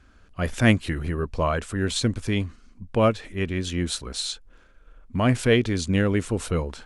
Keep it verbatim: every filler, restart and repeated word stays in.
"I thank you," he replied, "for your sympathy, but it is useless. My fate is nearly fulfilled.